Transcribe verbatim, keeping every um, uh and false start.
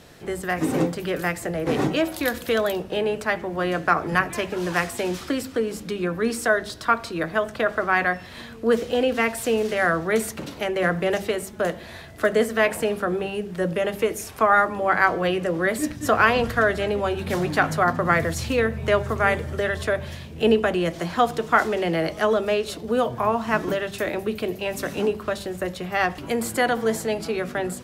This vaccine to get vaccinated. If you're feeling any type of way about not taking the vaccine, please, please do your research, talk to your healthcare provider. With any vaccine, there are risks and there are benefits, but for this vaccine, for me, the benefits far more outweigh the risk. So I encourage anyone, you can reach out to our providers here. They'll provide literature. Anybody at the health department and at L M H, we'll all have literature and we can answer any questions that you have instead of listening to your friends.